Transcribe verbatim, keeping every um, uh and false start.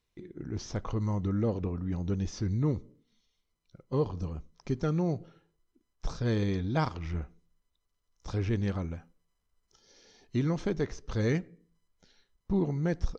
Le sacrement de l'ordre lui en donnait ce nom, ordre, qui est un nom très large, très général. Ils l'ont fait exprès pour mettre